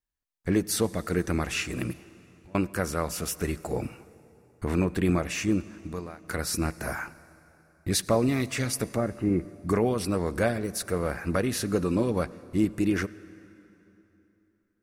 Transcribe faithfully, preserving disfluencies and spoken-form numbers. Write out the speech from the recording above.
Лицо покрыто морщинами. Он казался стариком. Внутри морщин была краснота. Исполняя часто партии Грозного, Галицкого, Бориса Годунова и пережив...